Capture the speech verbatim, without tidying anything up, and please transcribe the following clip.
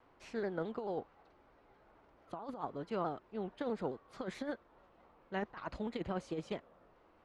是能够早早的就要用正手侧身来打通这条斜线。